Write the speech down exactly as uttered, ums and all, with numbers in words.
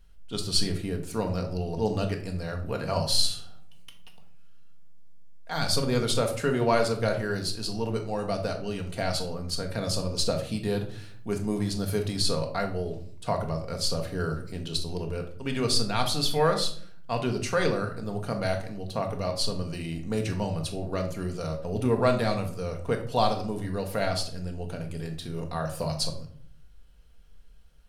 just to see if he had thrown that little little nugget in there. What else? Ah, some of the other stuff trivia-wise I've got here is, is a little bit more about that William Castle and so kind of some of the stuff he did with movies in the fifties, so I will talk about that stuff here in just a little bit. Let me do a synopsis for us. I'll do the trailer, and then we'll come back and we'll talk about some of the major moments. We'll run through the, we'll do a rundown of the quick plot of the movie real fast, and then we'll kind of get into our thoughts on it.